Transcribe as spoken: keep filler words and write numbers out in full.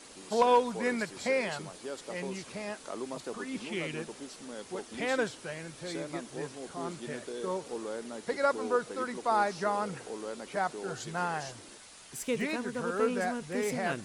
flows into tan, and you can't appreciate it, what tan is saying, until you get this context. So pick it up in verse thirty-five, John chapter nine. Jesus heard that they had